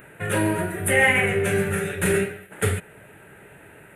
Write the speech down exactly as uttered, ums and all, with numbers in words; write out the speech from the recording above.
Day.